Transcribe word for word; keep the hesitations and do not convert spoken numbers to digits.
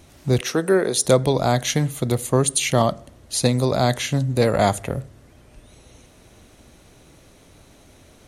The trigger is double action for the first shot, single action thereafter.